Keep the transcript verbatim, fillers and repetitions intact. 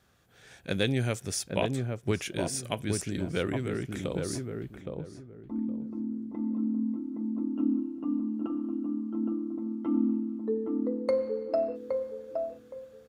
And then you have the spot, and then you have the which, spot is obviously which is very, obviously very close. Very, very close. Very, very close.